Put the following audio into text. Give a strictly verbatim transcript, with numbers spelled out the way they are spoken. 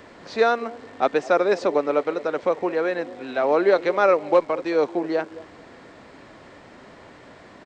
A pesar de eso, cuando la pelota le fue a Julia Bennett, la volvió a quemar. Un buen partido de Julia.